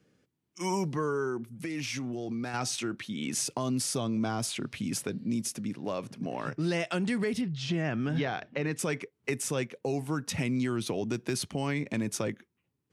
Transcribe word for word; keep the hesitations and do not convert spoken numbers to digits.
uber visual masterpiece, unsung masterpiece that needs to be loved more. Le underrated gem. Yeah, and it's like it's like over ten years old at this point, and it's like